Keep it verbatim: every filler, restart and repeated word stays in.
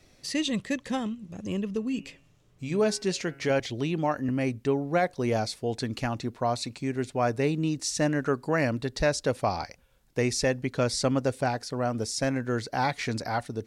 Decision could come by the end of the week. U S District Judge Lee Martin May directly asked Fulton County prosecutors why they need Senator Graham to testify. They said because some of the facts around the senator's actions after the